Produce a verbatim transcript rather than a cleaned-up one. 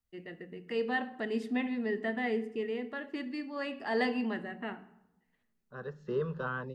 ये करते थे, कई बार पनिशमेंट भी मिलता था इसके लिए, पर फिर भी वो एक अलग ही मजा था। अरे सेम कहानी